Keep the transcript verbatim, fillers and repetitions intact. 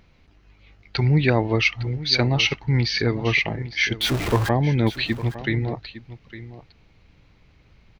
Тому я вважаю, вся наша комісія вважає, що цю програму необхідно приймати.